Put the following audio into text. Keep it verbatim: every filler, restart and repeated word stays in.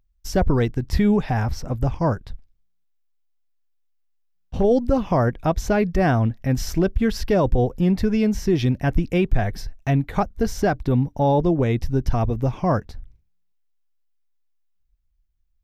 separate the two halves of the heart. Hold the heart upside down and slip your scalpel into the incision at the apex and cut the septum all the way to the top of the heart.